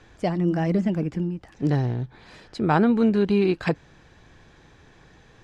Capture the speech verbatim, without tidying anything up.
않은가 이런 생각이 듭니다. 네, 지금 많은 분들이 가